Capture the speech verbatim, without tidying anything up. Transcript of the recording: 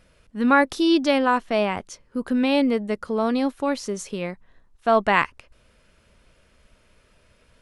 The Marquis de Lafayette, who commanded the colonial forces here, fell back.